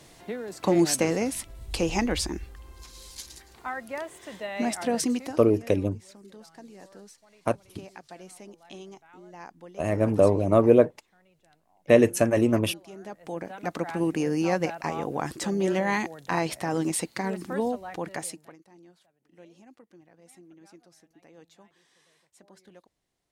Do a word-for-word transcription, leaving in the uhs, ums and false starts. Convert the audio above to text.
Con ustedes, Kay Henderson. Nuestros invitados son dos candidatos que aparecen en la boleta contienda por la Procuraduría de Iowa. Tom Miller ha estado en ese cargo por casi cuarenta años. Lo eligieron por primera vez en mil novecientos setenta y ocho. Se postuló